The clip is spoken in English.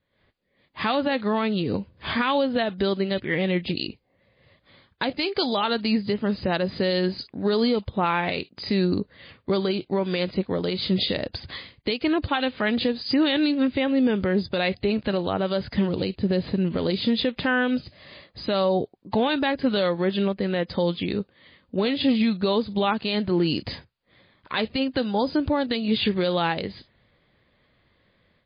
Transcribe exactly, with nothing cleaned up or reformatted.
How is that growing you? How is that building up your energy? I think a lot of these different statuses really apply to relate romantic relationships. They can apply to friendships too, and even family members, but I think that a lot of us can relate to this in relationship terms. So going back to the original thing that I told you, when should you ghost, block, and delete? I think the most important thing you should realize